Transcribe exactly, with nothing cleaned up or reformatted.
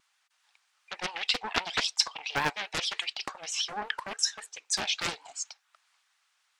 Wir benötigen eine Rechtsgrundlage, welche durch die Kommission kurzfristig zu erstellen ist.